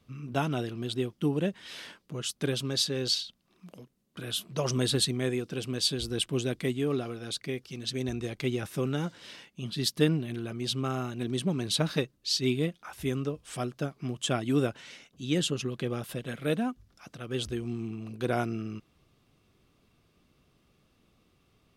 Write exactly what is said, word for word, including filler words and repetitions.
Dana del mes de octubre, pues tres meses, tres, dos meses y medio, tres meses después de aquello, la verdad es que quienes vienen de aquella zona insisten en la misma, en el mismo mensaje. Sigue haciendo falta mucha ayuda. Y eso es lo que va a hacer Herrera a través de un gran